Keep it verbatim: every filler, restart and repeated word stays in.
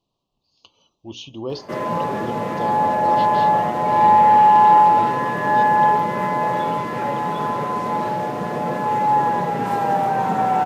Au sud-ouest, on trouve les montagnes